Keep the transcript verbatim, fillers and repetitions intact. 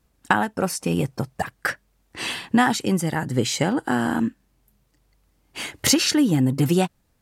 Ale prostě je to tak. Náš inzerát vyšel a přišly jen dvě